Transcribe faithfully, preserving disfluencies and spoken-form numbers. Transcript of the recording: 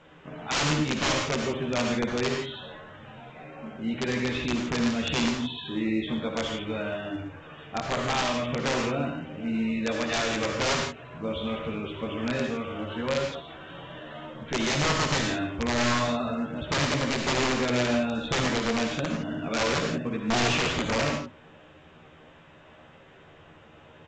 anni di porta velocidade daqueles e creio que així ho fem així i som capaços d'afermar la nostra causa i de guanyar la llibertat dels nostres presoners, dels nostres exiliats. En fi, hi ha molta feina, però esperem que en aquest període que ara sembla que comença a veure, perquè no això està acabant.